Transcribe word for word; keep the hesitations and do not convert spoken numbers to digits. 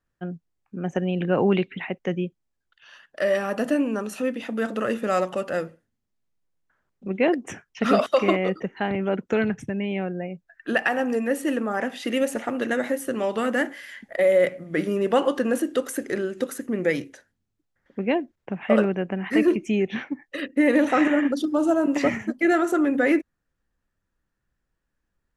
مثلا يلجأوا لك في الحتة دي؟ آه، عادة أنا أصحابي بيحبوا ياخدوا رأيي في العلاقات أوي. بجد؟ شكلك آه، تفهمي بقى، دكتورة نفسانية ولا ايه؟ لا، انا من الناس اللي ما اعرفش ليه، بس الحمد لله بحس الموضوع ده آه، ب- يعني بلقط الناس التوكسيك التوكسيك من بعيد. بجد؟ طب حلو، ده ده انا احتاج كتير. يعني الحمد لله، لما بشوف مثلا شخص كده مثلا من بعيد